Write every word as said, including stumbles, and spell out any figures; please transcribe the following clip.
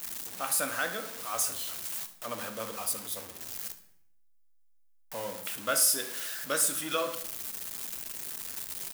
احسن حاجه عسل، انا بحبها بالعسل بصراحه. اه بس بس في لقطه